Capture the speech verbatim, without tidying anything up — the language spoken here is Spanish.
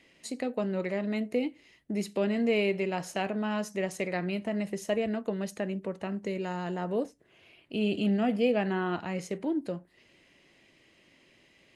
música cuando realmente disponen de, de las armas, de las herramientas necesarias, ¿no? Como es tan importante la, la voz y, y no llegan a, a ese punto.